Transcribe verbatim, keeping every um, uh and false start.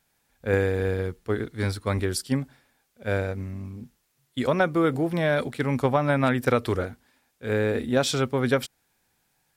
w języku angielskim. I one były głównie ukierunkowane na literaturę. Ja szczerze powiedziawszy,